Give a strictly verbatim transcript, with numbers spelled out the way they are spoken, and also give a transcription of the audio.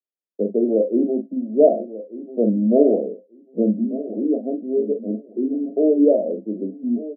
that they were able to rush for more than these three hundred eighty-four yards of the Chiefs